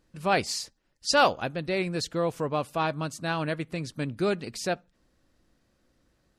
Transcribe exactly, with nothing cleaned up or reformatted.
Advice. So, I've been dating this girl for about five months now, and everything's been good except